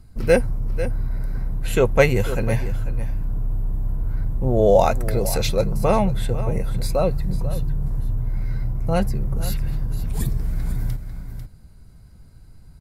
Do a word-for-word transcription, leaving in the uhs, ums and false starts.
Да? Да? Все, поехали. поехали. О, открылся О, шлагбаум. Все, шлагбаум. Поехали. Слава тебе, Господи. Слава тебе, Господи.